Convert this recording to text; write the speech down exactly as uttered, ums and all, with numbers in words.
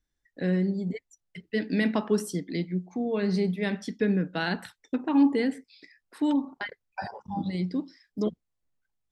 Euh, l'idée, c'était même pas possible. Et du coup, euh, j'ai dû un petit peu me battre, entre parenthèses, pour aller à l'étranger et tout. Donc,